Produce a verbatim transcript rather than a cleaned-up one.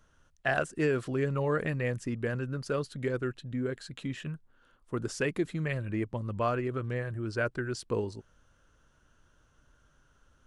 As if Leonora and Nancy banded themselves together to do execution for the sake of humanity upon the body of a man who was at their disposal.